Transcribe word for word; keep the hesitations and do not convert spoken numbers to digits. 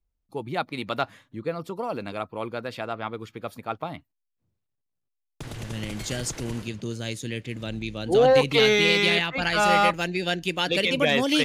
को भी आपके नहीं पता। यू कैन ऑल्सो क्रॉल, अगर आप क्रॉल करते हैं शायद आप यहाँ पे कुछ पिकअप्स निकाल पाए। Just don't give those isolated one v ones। और दे दिया दे दिया यहाँ पर isolated one v one की बात करी थी, बट मोली